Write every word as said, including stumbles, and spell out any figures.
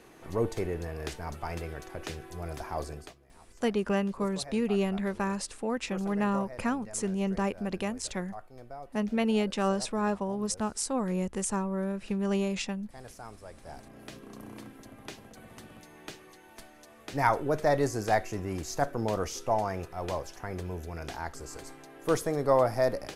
rotated and is now binding or touching one of the housings. Lady Glencore's beauty and her vast fortune were now counts in the indictment against her, and many a jealous rival was not sorry at this hour of humiliation. Kind of sounds like that. Now, what that is is actually the stepper motor stalling uh, while it's trying to move one of the axes. First thing to go ahead